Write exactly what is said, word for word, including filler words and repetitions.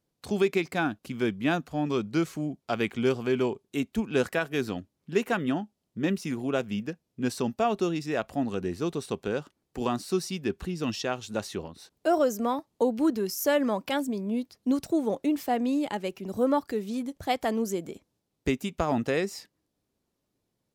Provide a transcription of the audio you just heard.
Trouvez quelqu'un qui veut bien prendre deux fous avec leur vélo et toute leur cargaison. Les camions, même s'ils roulent à vide, ne sont pas autorisés à prendre des autostoppeurs pour un souci de prise en charge d'assurance. Heureusement, au bout de seulement quinze minutes, nous trouvons une famille avec une remorque vide prête à nous aider. Petite parenthèse,